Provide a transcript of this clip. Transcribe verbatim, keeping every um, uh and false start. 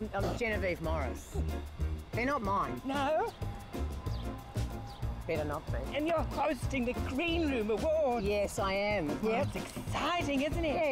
I'm Genevieve Morris. They're not mine. No? Better not be. And you're hosting the Green Room Award. Yes, I am. Yep. Oh, it's exciting, isn't it? Yeah.